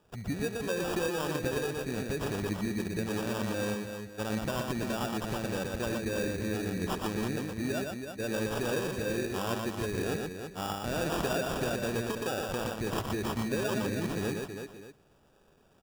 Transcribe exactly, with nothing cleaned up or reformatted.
Good to know show on the picture, the good to know that I'm talking about the kind of play here in the screen. Yep, that I said, I did it. I said, that I put that, that I